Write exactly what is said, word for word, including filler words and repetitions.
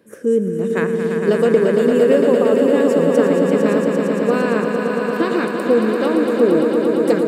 ขึ้นนะคะแล้วก็เดี๋ยววันนี้มีเรื่องเบาๆที่น่าสนใจนะคะว่าถ้าหากคุณต้องถูกกัก